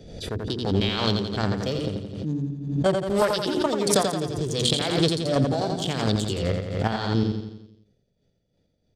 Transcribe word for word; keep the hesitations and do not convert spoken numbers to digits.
It's for people now in the conversation. But for if you find yourself in this position, I would just uh, bold challenge here. Um,